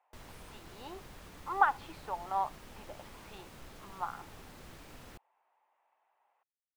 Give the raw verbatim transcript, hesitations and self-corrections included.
Sì, ma ci sono diversi ma.